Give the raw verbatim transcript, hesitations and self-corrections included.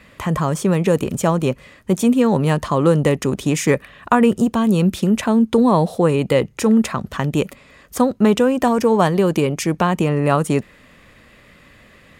探讨新闻热点焦点。那今天我们要讨论的主题是二零一八年平昌冬奥会的中场盘点，从每周一到周晚六点至八点了解